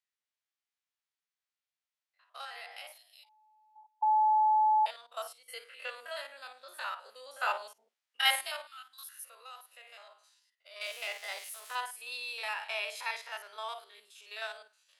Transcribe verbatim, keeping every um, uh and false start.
Olha, essa eu não posso dizer porque eu nunca lembro o nome dos, ál dos álbuns, mas tem algumas músicas que eu gosto, que é aquela, eh, Realidade Fantasia, eh, Chá de Casa Nova, do Henrique e Juliano.